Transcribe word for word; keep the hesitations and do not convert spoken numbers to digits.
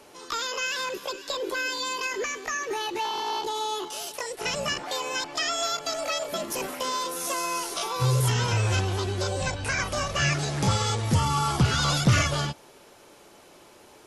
And I am sick and tired of my phone vibrating. Sometimes I feel like I live in Grand Central Station. Each time I'm not taking your call, 'cause I'll be dead, dead.